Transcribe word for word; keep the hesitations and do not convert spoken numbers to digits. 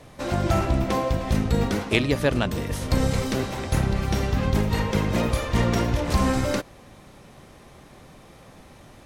Elia Fernández.